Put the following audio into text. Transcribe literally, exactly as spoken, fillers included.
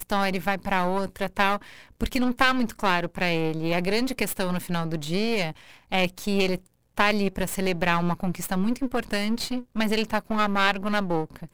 história e vai para outra, tal, porque não tá muito claro para ele. E a grande questão no final do dia é que ele tá ali para celebrar uma conquista muito importante, mas ele tá com um amargo na boca.